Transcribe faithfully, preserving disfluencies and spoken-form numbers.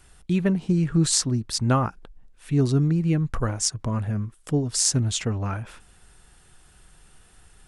Even he who sleeps not feels a medium press upon him full of sinister life.